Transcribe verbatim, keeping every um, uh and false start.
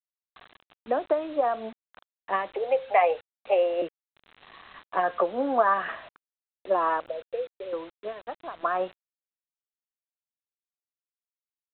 nói tới um, à, chữ Nhật này thì à, cũng à, là một cái điều rất là may.